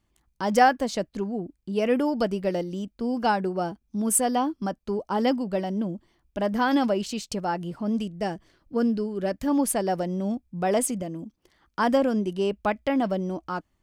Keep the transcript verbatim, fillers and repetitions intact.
ಅಜಾತಶತ್ರುವು ಎರಡೂ ಬದಿಗಳಲ್ಲಿ ತೂಗಾಡುವ ಮುಸಲ ಮತ್ತು ಅಲಗುಗಳನ್ನು ಪ್ರಧಾನ ವೈಶಿಷ್ಟ್ಯವಾಗಿ ಹೊಂದಿದ್ದ ಒಂದು ರಥಮುಸಲವನ್ನೂ ಬಳಸಿದನು, ಅದರೊಂದಿಗೆ ಪಟ್ಟಣವನ್ನು ಆಕ್ರಮಿಸಿದನು.